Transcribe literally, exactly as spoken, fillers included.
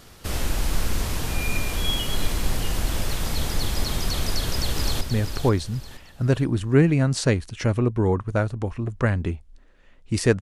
Mere poison, and that it was really unsafe to travel abroad without a bottle of brandy. He said